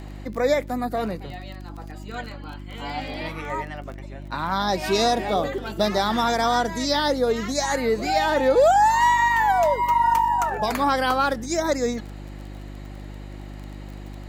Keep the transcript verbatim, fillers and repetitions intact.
¿Y proyectos no está bonito? Ya vienen las vacaciones, va. Ah, que ya vienen las vacaciones. Ah, es cierto. Donde vamos a grabar diario y diario y diario. ¡Uh! Vamos a grabar diario y